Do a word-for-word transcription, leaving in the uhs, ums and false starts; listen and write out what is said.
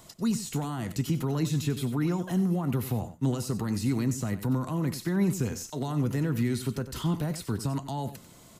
We strive to keep relationships real and wonderful. Melissa brings you insight from her own experiences, along with interviews with the top experts on all